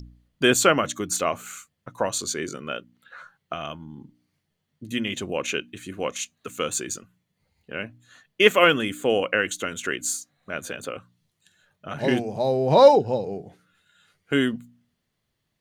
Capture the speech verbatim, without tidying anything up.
there's so much good stuff across the season that um, you need to watch it if you've watched the first season. You know, if only for Eric Stone Street's Mad Santa. Uh, who, ho ho ho ho! Who